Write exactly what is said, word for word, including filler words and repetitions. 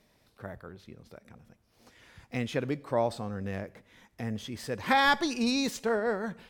crackers, you know, that kind of thing. And she had a big cross on her neck. And she said, "Happy Easter,